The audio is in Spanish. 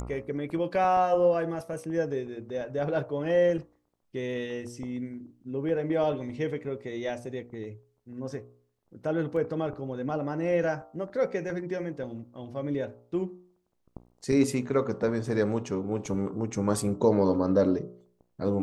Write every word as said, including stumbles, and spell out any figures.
que, que me he equivocado, hay más facilidad de, de, de, de hablar con él, que si lo hubiera enviado algo a mi jefe, creo que ya sería que, no sé, tal vez lo puede tomar como de mala manera. No creo que definitivamente a un, a un familiar. ¿Tú? Sí, sí, creo que también sería mucho, mucho, mucho más incómodo mandarle algún